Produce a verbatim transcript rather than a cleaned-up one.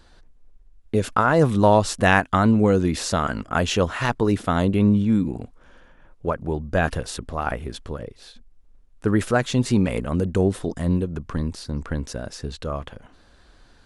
If I have lost that unworthy son, I shall happily find in you what will better supply his place." The reflections he made on the doleful end of the prince and princess his daughter.